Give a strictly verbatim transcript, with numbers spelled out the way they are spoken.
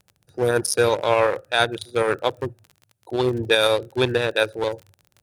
plant cell, our addresses are in Upper Glendale, Gwinnett as well.